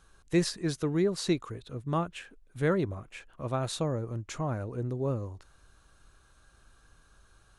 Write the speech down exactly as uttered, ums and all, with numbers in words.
This is the real secret of much, very much, of our sorrow and trial in the world.